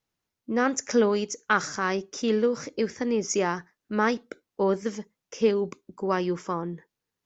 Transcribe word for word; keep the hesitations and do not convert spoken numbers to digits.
Nantclwyd, achau, culhwch, ewthanesia, maip, wddf, ciwb, gwaywffon.